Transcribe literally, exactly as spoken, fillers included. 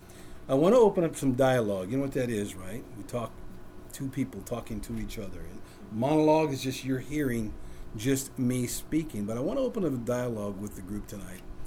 I want to open up some dialogue. You know what that is, right? We talk, two people talking to each other. Monologue is just you're hearing just me speaking. But I want to open up a dialogue with the group tonight.